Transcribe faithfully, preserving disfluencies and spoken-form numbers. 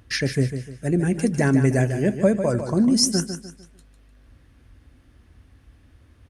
مشرفه، ولی من که دم به دقیقه پای بالکن نیستم.